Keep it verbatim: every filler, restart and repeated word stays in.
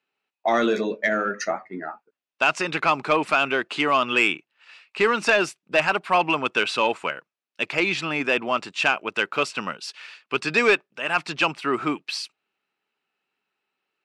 our little error tracking app. That's Intercom co-founder Kieran Lee. Kieran says they had a problem with their software. Occasionally they'd want to chat with their customers, but to do it, they'd have to jump through hoops.